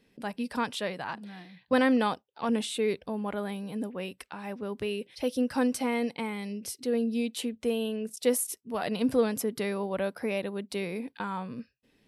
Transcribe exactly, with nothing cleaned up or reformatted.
Like, you can't show that. No. When I'm not on a shoot or modelling in the week, I will be taking content and doing YouTube things, just what an influencer do or what a creator would do. Um,